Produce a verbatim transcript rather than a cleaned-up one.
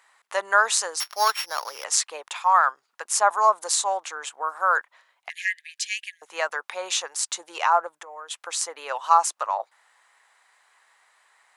The nurses fortunately escaped harm, but several of the soldiers were hurt and had to be taken with the other patients to the out-of-doors Presidio Hospital.